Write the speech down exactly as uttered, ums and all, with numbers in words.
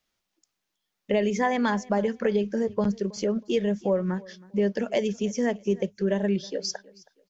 Realiza además varios proyectos de construcción y reforma de otros edificios de arquitectura religiosa.